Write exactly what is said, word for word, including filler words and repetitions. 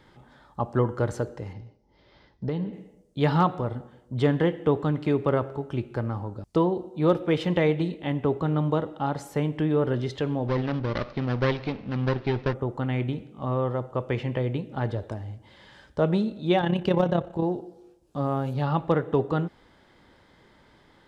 Upload कर सकते हैं। देन यहाँ पर जनरेट टोकन के ऊपर आपको क्लिक करना होगा। तो your patient ID and token number are send to your registered mobile number, आपके मोबाइल के नंबर के ऊपर टोकन आईडी और आपका पेशेंट आईडी आ जाता है। तो अभी ये आने के बाद आपको यहाँ पर टोकन